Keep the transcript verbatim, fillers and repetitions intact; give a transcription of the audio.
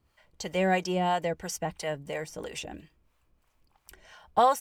to their idea, their perspective, their solution. Also,